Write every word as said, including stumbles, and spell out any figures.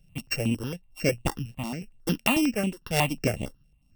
The chamber, said Button Bright, and I'm going to try to get it.